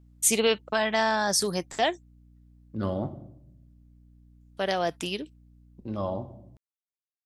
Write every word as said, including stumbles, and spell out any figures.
Sirve para sujetar, No, para batir, no,